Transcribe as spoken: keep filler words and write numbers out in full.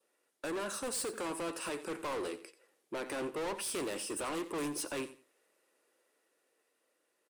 Yn achos y gofod hyperbolig, mae gan bob llinell ddau bwynt